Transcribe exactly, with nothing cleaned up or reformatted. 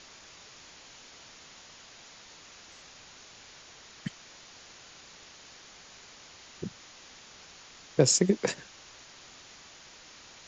بس كده.